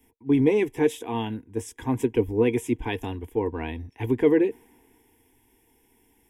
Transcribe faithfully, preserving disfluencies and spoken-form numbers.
we may have touched on this concept of legacy Python before, Brian. Have we covered it?